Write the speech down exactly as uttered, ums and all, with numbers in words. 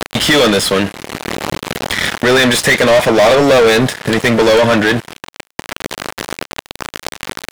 E Q on this one. Really, I'm just taking off a lot of the low end, anything below one hundred.